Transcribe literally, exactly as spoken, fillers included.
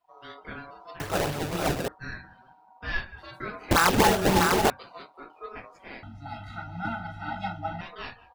น้ำมันน้ำ